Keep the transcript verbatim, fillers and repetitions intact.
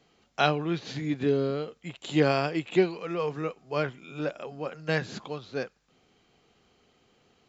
I always see the IKEA. IKEA got a lot of lot what what nice concept.